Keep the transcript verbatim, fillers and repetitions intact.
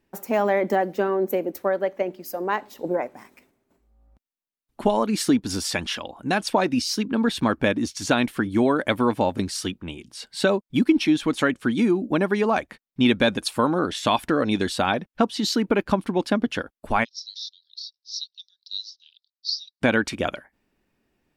Taylor, Doug Jones, David Twerdlick, thank you so much. We'll be right back. Quality sleep is essential, and that's why the Sleep Number Smart Bed is designed for your ever-evolving sleep needs. So you can choose what's right for you whenever you like. Need a bed that's firmer or softer on either side? Helps you sleep at a comfortable temperature. Quiet. Sleep Number does that. Sleep better together.